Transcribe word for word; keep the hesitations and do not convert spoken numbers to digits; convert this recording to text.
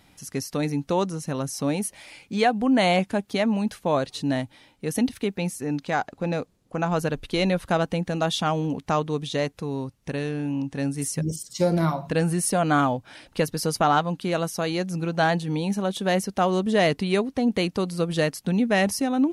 essas questões em todas as relações. E a boneca, que é muito forte, né? Eu sempre fiquei pensando que a, quando, eu, quando a Rosa era pequena, eu ficava tentando achar um, o tal do objeto tran, transicion... transicional. transicional. Porque as pessoas falavam que ela só ia desgrudar de mim se ela tivesse o tal do objeto. E eu tentei todos os objetos do universo e ela não